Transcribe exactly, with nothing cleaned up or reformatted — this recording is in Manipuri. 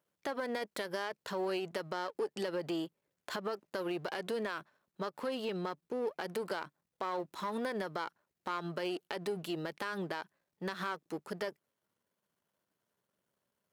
ꯇꯕ ꯅꯠꯇ꯭ꯔꯒ ꯊꯧꯑꯣꯏꯗꯕ ꯎꯠꯂꯕꯗꯤ ꯊꯕꯛ ꯇꯧꯔꯤꯕ ꯑꯗꯨꯅ ꯃꯈꯣꯏꯒꯤ ꯃꯄꯨ ꯑꯗꯨꯒ ꯄꯥꯎ ꯐꯥꯎꯅꯅꯕ ꯄꯥꯝꯕꯩ ꯑꯗꯨꯒꯤ ꯃꯇꯥꯡꯗ ꯅꯍꯥꯛꯄꯨ ꯈꯨꯗꯛ